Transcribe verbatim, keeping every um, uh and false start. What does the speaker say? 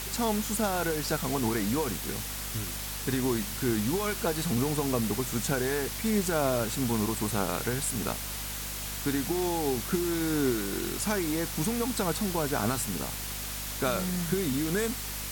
처음 수사를 시작한 건 올해 이월이고요. 음. 그리고 그 유월까지 정종성 감독을 두 차례 피의자 신분으로 조사를 했습니다. 그리고 그 사이에 구속영장을 청구하지 않았습니다. 그러니까 음. 그 이유는